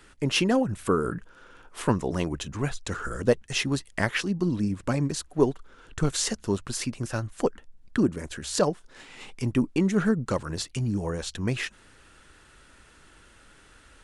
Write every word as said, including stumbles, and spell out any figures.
and she now inferred, from the language addressed to her, that she was actually believed by Miss Gwilt to have set those proceedings on foot, to advance herself, and to injure her governess in your estimation.